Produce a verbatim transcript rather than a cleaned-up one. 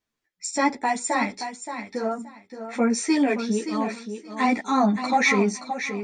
Side by side, the facility of add-on courses